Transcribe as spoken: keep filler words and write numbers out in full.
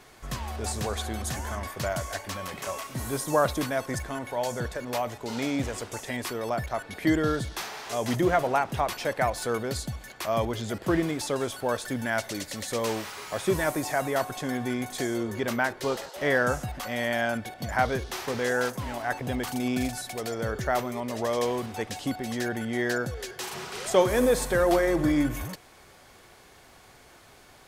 This is where students can come for that academic help. This is where our student athletes come for all of their technological needs as it pertains to their laptop computers. Uh, we do have a laptop checkout service, uh, which is a pretty neat service for our student athletes. And so our student athletes have the opportunity to get a MacBook Air and have it for their you know, academic needs, whether they're traveling on the road, they can keep it year to year. So in this stairway, we've